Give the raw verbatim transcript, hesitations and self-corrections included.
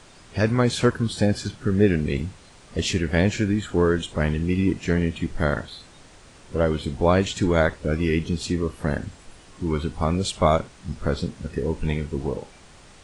Had my circumstances permitted me, I should have answered these words by an immediate journey to Paris, but I was obliged to act by the agency of a friend, who was upon the spot and present at the opening of the will.